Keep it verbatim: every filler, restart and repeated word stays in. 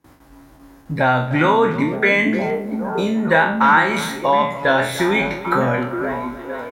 The glow deepens in the eyes of the sweet girl.